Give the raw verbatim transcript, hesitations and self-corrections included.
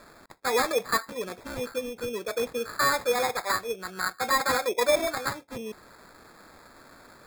แต่ว่าหนูพักอยู่นะพี่จริงจริงหนูจะไปซื้อข้าวซื้ออะไรจากร้านอื่นมันมาก็ได้แต่แล้วหนูก็ไม่ได้มานั่งกิน